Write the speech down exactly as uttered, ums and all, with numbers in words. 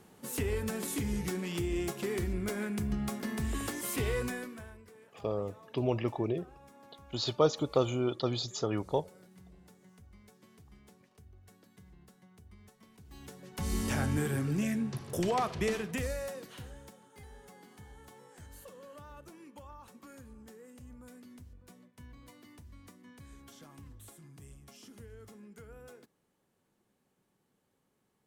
Seni süygüm ekenmen. Enfin, tout le monde le connaît. Je sais pas, est-ce que t'as vu, t'as vu cette série ou pas?